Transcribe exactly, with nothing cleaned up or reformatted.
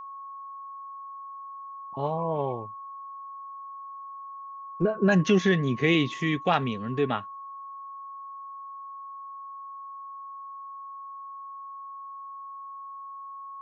哦，那那就是你可以去挂名，对吗？